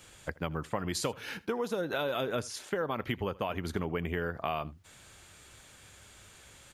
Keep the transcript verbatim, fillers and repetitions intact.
number in front of me. So there was a, a, a fair amount of people that thought he was going to win here. Um,